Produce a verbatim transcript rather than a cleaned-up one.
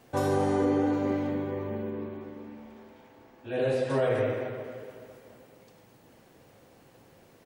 Let us pray.